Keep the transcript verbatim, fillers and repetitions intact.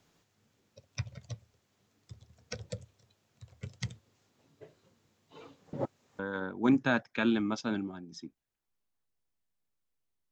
وانت هتكلم مثلا المهندسين.